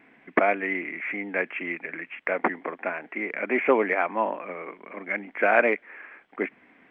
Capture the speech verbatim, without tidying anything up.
i pali sindaci delle città più importanti. Adesso vogliamo eh, organizzare quest-